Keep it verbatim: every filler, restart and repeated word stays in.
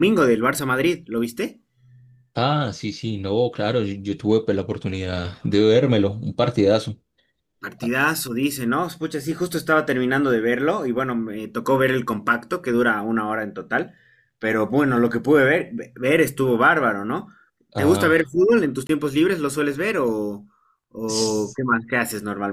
Mingo del Barça Madrid, ¿lo viste? Ah, sí, sí, no, claro, yo, yo tuve pues, la oportunidad de vérmelo, un partidazo. Ah, Partidazo, dice, ¿no? Pucha, sí, justo estaba terminando de verlo y bueno, me tocó ver el compacto que dura una hora en total, pero bueno, lo que pude ver, ve- ver estuvo bárbaro, ¿no? ¿Te gusta ver ah, fútbol en tus tiempos libres? ¿Lo sueles ver o, o s- qué más, qué haces